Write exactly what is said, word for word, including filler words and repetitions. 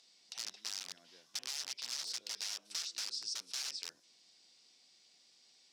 And now, and now we can also put out first doses of Pfizer.